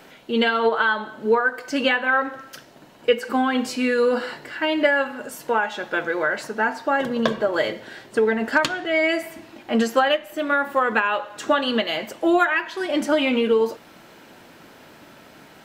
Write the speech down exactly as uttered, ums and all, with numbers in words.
you know, um, work together, it's going to kind of splash up everywhere. So that's why we need the lid. So we're going to cover this and just let it simmer for about twenty minutes, or actually until your noodles